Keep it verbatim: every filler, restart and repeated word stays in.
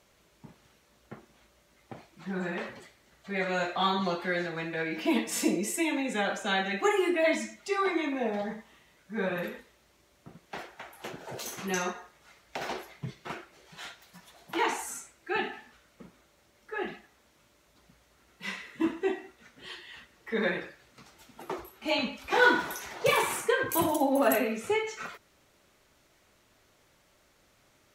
Good. We have an onlooker in the window. You can't see. Sammy's outside. Like, what are you guys doing in there? Good. No. Yes. Good. Good. Good. Okay, come. Yes, good boy. Sit.